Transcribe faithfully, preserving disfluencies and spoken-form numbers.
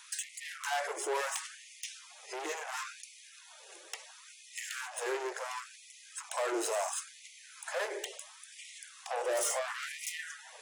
back and forth. You get it up. There you go. The part is off. Okay? Pull that part.